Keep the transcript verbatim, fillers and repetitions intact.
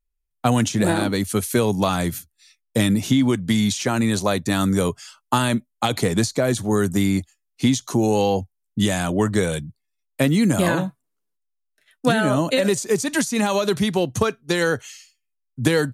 I want you to wow. have a fulfilled life. And he would be shining his light down and go, I'm okay. This guy's worthy. He's cool. Yeah, we're good. And you know, yeah. well, you know, it, and it's, it's interesting how other people put their, their